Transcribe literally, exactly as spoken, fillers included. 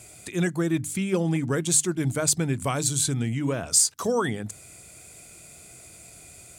Integrated fee-only registered investment advisors in the U S Corient